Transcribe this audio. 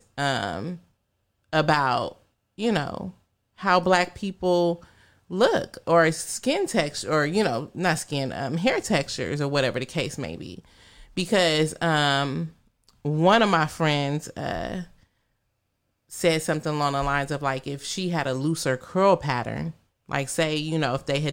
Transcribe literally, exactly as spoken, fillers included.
um, about, you know, how Black people look or skin texture or, you know, not skin, um, hair textures or whatever the case may be. Because um, one of my friends uh, said something along the lines of like, if she had a looser curl pattern, like say, you know, if they had